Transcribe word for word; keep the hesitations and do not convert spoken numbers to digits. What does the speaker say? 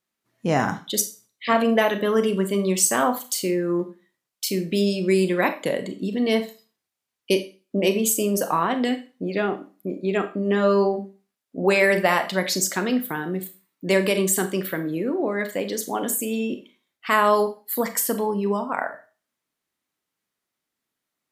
Yeah. Just having that ability within yourself to to be redirected, even if it maybe seems odd. You don't you don't know where that direction's coming from, if they're getting something from you or if they just want to see how flexible you are.